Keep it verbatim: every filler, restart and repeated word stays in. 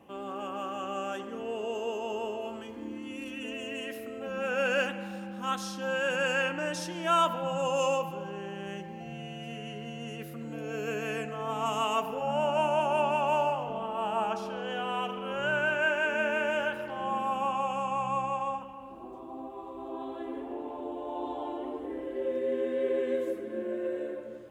השמש יבוא ויפנה נבוא שעריך